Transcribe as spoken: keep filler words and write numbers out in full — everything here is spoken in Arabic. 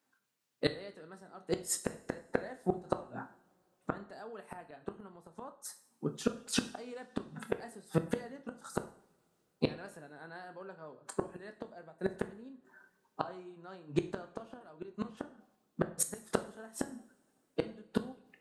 اللي هي تبقى مثلا ار تي اكس ثلاثة آلاف وانت طالع. فانت اول حاجه هتروح للمواصفات وتشوف تشوف اي لابتوب في اسوس في الفئه دي تختار. يعني مثلا انا بقول لك اهو تروح للابتوب أربعة آلاف وثمانين اي تسعة جيل تلتاشر او جيل اتناشر، بس ثلاثة عشر احسن، ام دوت اتنين